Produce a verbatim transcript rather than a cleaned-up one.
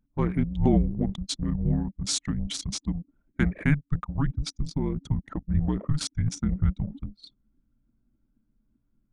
I had long wanted to know more of this strange system, and had the greatest desire to accompany my hostess and her daughters.